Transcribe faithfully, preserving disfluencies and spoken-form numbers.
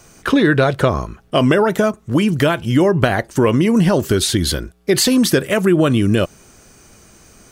Clear dot com. America, we've got your back for immune health this season. It seems that everyone you know